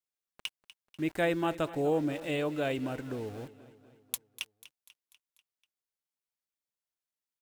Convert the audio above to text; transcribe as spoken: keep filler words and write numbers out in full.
Mikai Martha Koome e ogai mar doho